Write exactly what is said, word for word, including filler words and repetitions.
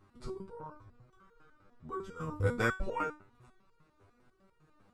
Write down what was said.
to the bar. But you know, at that point,